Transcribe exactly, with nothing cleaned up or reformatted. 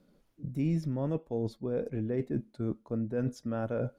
These monopoles were related to condensed matter.